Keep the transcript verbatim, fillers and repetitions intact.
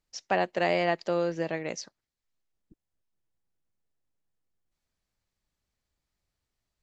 Es para traer a todos de regreso.